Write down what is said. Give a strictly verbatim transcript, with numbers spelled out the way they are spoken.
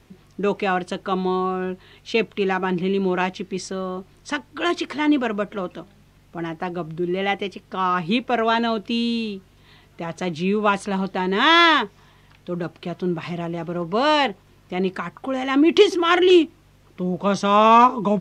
डोक्यावरचं कमळ, शेपटीला बांधलेली मोराची पिसं सगळं चिखलाने बरबटलं होतं. पण आता गब्दुल्लेला त्याची काही पर्वा नव्हती. त्याचा जीव वाचला होता ना. तो डबक्यातून बाहेर आल्याबरोबर त्याने काटकुळ्याला मिठीच मारली. तो कसा